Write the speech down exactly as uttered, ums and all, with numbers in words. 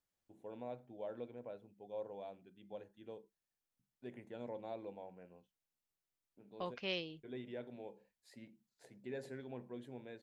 su forma de actuar lo que me parece un poco arrogante, tipo al estilo de Cristiano Ronaldo más o menos. Entonces, Ok, yo le diría como, si, si quiere ser como el próximo Messi,